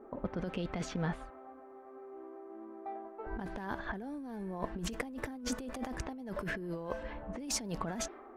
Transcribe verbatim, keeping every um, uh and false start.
お届けいたします。またハロン湾を身近に感じていただくための工夫を随所に凝らして